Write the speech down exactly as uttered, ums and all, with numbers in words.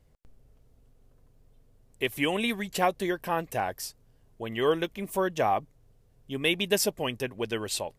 If you only reach out to your contacts when you're looking for a job, you may be disappointed with the result.